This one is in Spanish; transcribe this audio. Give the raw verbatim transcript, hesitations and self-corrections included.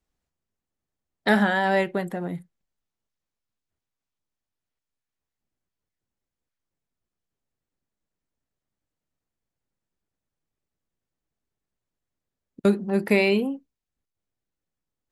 Ajá, a ver, cuéntame. O- Ok.